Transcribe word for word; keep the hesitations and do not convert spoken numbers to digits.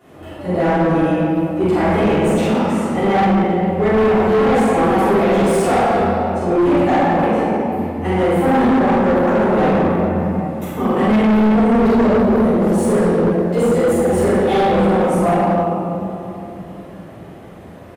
And now the, the entire thing is chunks. And then where we have the highest one, that's where we actually start. So we pick that point, and then from that point, we're working down. Um, and then we move to a certain distance, a certain angle from the spot.